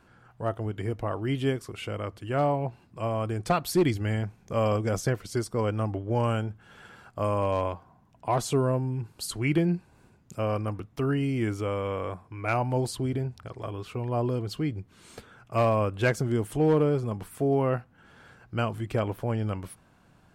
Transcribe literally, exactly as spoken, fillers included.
rocking with the Hip Hop Rejects. So shout out to y'all. Uh, then top cities, man. Uh, we got San Francisco at number one. Uh, Arserum, Sweden. Uh, number three is uh Malmo, Sweden. Got a lot of showing a lot of love in Sweden. Uh, Jacksonville, Florida is number four. Mountain View, California, number